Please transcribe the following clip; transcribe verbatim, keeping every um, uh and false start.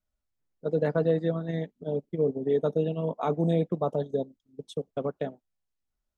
তাতে দেখা যায় যে মানে আহ, কি বলবো যে তাতে যেন আগুনে একটু বাতাস দেন, বুঝছো ব্যাপারটা এমন।